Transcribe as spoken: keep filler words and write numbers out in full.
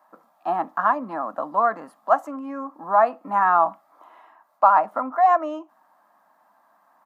And I know the Lord is blessing you right now. Bye from Grammy.